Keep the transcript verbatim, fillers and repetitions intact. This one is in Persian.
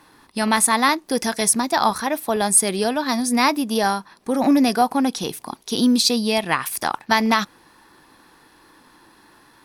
یا مثلا دو تا قسمت آخر فلان سریال رو هنوز ندیدی یا برو اونو نگاه کن و کیف کن، که این میشه یه رفتار. و نه